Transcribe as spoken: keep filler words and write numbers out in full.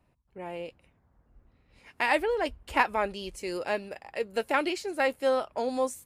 Right. I, I really like Kat Von D too. Um, the foundations I feel almost